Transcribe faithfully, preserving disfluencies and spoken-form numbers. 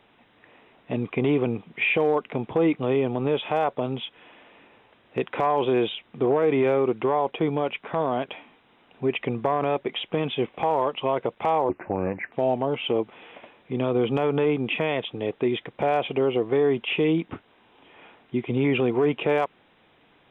and can even short completely, and when this happens, it causes the radio to draw too much current, which can burn up expensive parts like a power transformer. So, you know, there's no need in chancing it. These capacitors are very cheap. You can usually recap